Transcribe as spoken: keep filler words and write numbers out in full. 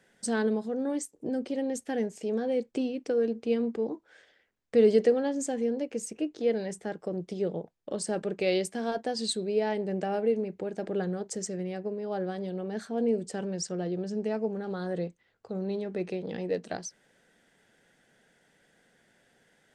O sea, a lo mejor no es, no quieren estar encima de ti todo el tiempo, pero yo tengo la sensación de que sí que quieren estar contigo. O sea, porque esta gata se subía, intentaba abrir mi puerta por la noche, se venía conmigo al baño, no me dejaba ni ducharme sola. Yo me sentía como una madre con un niño pequeño ahí detrás.